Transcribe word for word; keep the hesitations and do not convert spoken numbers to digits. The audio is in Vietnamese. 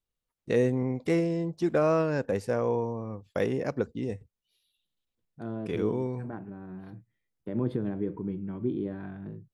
Vậy cái trước đó tại sao phải áp lực gì vậy? Ờ, thì Kiểu căn bản là cái môi trường làm việc của mình nó bị à,